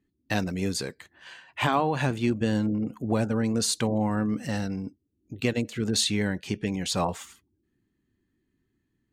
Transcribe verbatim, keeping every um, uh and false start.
and the music. How have you been weathering the storm and getting through this year and keeping yourself